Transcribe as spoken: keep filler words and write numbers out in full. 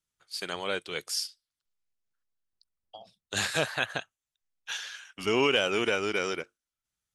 se enamora de tu ex. Dura, dura, dura, dura.